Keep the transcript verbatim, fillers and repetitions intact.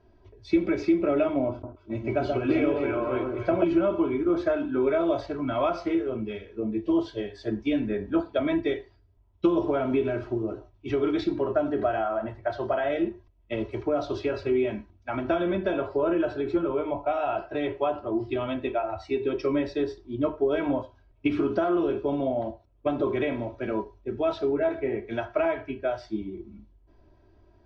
Siempre, siempre hablamos, en este caso de Leo, pero estamos ilusionados porque creo que se ha logrado hacer una base donde, donde todos se, se entienden. Lógicamente, todos juegan bien al fútbol. Y yo creo que es importante, para, en este caso para él, eh, que pueda asociarse bien. Lamentablemente a los jugadores de la selección los vemos cada tres, cuatro, últimamente cada siete, ocho meses y no podemos disfrutarlo de cómo, cuánto queremos, pero te puedo asegurar que, que en las prácticas y